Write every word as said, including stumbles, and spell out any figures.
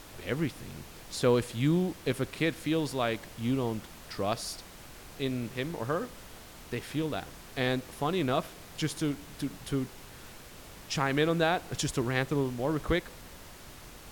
everything. So if you, if a kid feels like you don't trust in him or her, they feel that. And funny enough, just to, to, to chime in on that, just to rant a little more real quick,